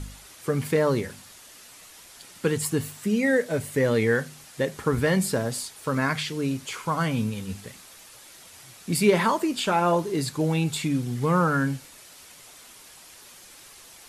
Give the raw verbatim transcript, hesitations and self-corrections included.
from failure. But it's the fear of failure that prevents us from actually trying anything. You see, a healthy child is going to learn